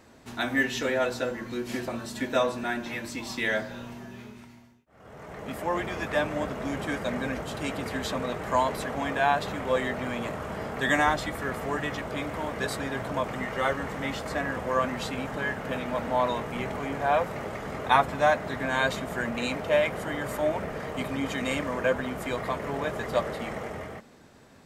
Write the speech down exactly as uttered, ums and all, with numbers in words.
I'm here to show you how to set up your Bluetooth on this two thousand nine G M C Sierra. Before we do the demo of the Bluetooth, I'm going to take you through some of the prompts they're going to ask you while you're doing it. They're going to ask you for a four digit PIN code. This will either come up in your driver information center or on your C D player, depending what model of vehicle you have. After that, they're going to ask you for a name tag for your phone. You can use your name or whatever you feel comfortable with. It's up to you.